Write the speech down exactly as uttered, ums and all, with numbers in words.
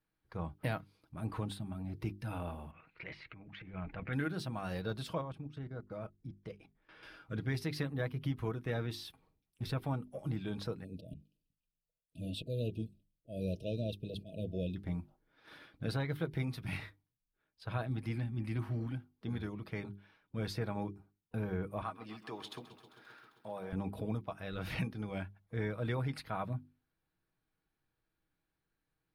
Og ja. Mange kunstnere, mange digtere og klassiske musikere, der benytter sig meget af det, og det tror jeg også, musikere gør i dag. Og det bedste eksempel, jeg kan give på det, det er, hvis, hvis jeg får en ordentlig lønseddel ind i døren, så går jeg i by, og jeg drikker og spiller smart, og jeg bruger alle de penge. Når jeg så ikke har flere penge tilbage, så har jeg mit lille, min lille hule, det er mit øvelokale, hvor jeg sætter mig ud øh, og har min lille dåse to, og øh, nogle kronebar, eller hvad det nu er, øh, og lever helt skrabet.